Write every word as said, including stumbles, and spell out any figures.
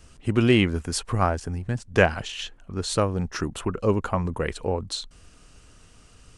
He believed that the surprise and the immense dash of the Southern troops would overcome the great odds.